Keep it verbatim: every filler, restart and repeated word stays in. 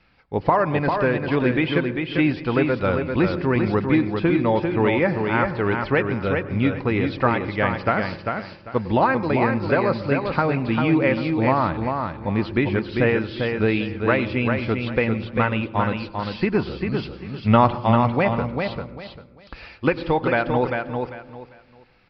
Well, Foreign Minister, well, Foreign Minister Julie Bishop, Julie Bishop she's delivered she's a delivered blistering, a blistering rebuke to North Korea, North Korea after it threatened a nuclear, nuclear strike against us, against us for blindly, blindly and zealously towing the U S line. line. Well, Miz Bishop well, says, says the regime, regime should spend should money on its, on its citizens, citizens, not on, not weapons. on weapons. Let's talk Let's about talk North, North